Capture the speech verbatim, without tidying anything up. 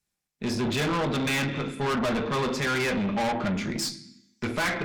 is the general demand put forward by the proletariat in all countries. The fact